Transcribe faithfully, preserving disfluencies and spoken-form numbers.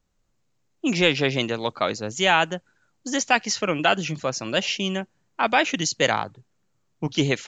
Em dia de agenda local esvaziada, os destaques foram dados de inflação da China, abaixo do esperado, o que reforça